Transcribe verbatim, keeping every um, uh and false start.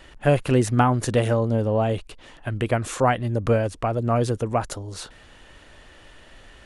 Hercules mounted a hill near the lake, and began frightening the birds by the noise of the rattles.